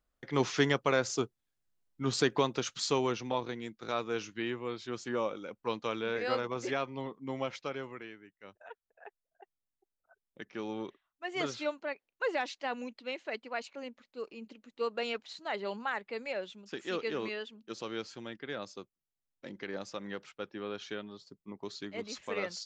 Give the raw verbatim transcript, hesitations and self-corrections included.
que no fim aparece não sei quantas pessoas morrem enterradas vivas. Eu assim, olha, pronto, olha, Meu agora é Deus. baseado num- numa história verídica. Aquilo. Mas esse Mas filme, pra- mas eu acho que está muito bem feito. Eu acho que ele interpretou, interpretou bem a personagem. Ele marca mesmo. sim, Tu eu, ficas eu, mesmo. eu só vi esse filme em criança. Em criança, a minha perspectiva das cenas, tipo, não É consigo separar, diferente.